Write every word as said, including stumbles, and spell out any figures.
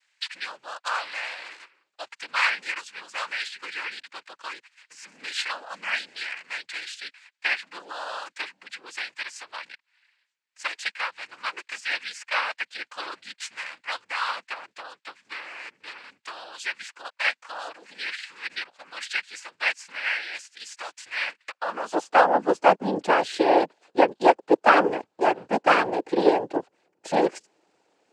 Przyjmowane optymalnie rozwiązane, jeśli chodzi o liczbę pokoi z myślą o najmniej najczęściej też było, też budziło zainteresowanie. Co ciekawe, no mamy te zjawiska takie ekologiczne, prawda, to, to, to, to zjawisko eko również w nieruchomościach jest obecne, jest istotne. Ono zostało w ostatnim czasie, jak, jak pytamy, jak pytamy klientów, czy